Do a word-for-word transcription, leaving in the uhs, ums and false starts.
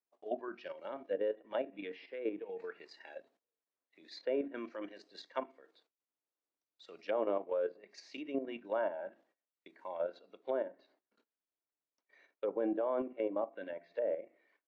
over Jonah that it might be a shade over his head, to save him from his discomfort. So Jonah was exceedingly glad because of the plant. But when dawn came up the next day,